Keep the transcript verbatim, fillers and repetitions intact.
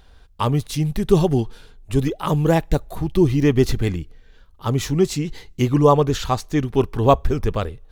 আমি চিন্তিত হব যদি আমরা একটা খুঁতো হীরে বেছে ফেলি। আমি শুনেছি এগুলো আমাদের স্বাস্থ্যের উপর প্রভাব ফেলতে পারে।